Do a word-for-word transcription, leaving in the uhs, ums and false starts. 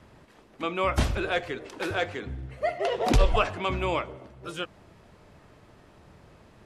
ممنوع الأكل الأكل الضحك ممنوع.